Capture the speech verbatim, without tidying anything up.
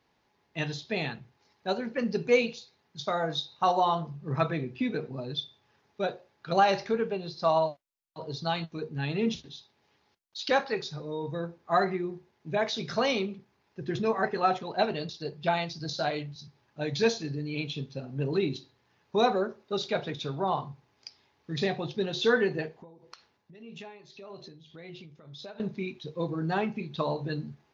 and a span. Now, there's been debates as far as how long or how big a cubit was, but Goliath could have been as tall as nine foot nine inches. Skeptics, however, argue, have actually claimed that there's no archaeological evidence that giants of this size uh, existed in the ancient uh, Middle East. However, those skeptics are wrong. For example, it's been asserted that, quote, many giant skeletons ranging from seven feet to over nine feet tall have been